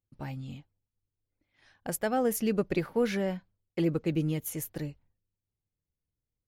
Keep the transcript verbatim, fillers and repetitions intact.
компании. Оставалась либо прихожая, либо кабинет сестры.